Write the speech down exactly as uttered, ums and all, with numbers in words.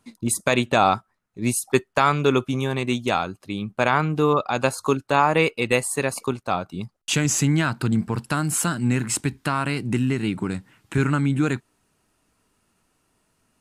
disparità, rispettando l'opinione degli altri, imparando ad ascoltare ed essere ascoltati. Ci ha insegnato l'importanza nel rispettare delle regole per una migliore